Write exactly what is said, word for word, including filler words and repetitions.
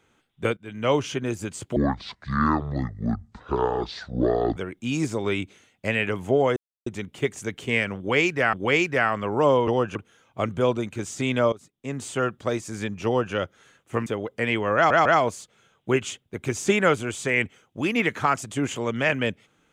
The, the notion is that sports gambling would pass rather easily, and it avoids and kicks the can way down, way down the road, Georgia, on building casinos, insert places in Georgia from to anywhere else, which the casinos are saying, we need a constitutional amendment